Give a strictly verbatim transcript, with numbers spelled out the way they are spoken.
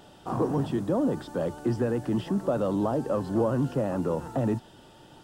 But what you don't expect is that it can shoot by the light of one candle, and it's